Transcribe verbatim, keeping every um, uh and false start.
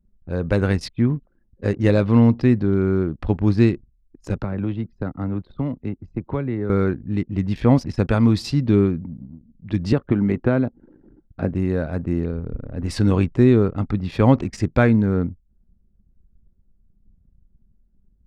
heu, Bad Rescue, heu, il y a la volonté de proposer, ça paraît logique, c'est un autre son et c'est quoi les, heu, les les différences? Et ça permet aussi de de dire que le métal a des a des, heu, a des sonorités, heu, un peu différentes et que c'est pas une, heu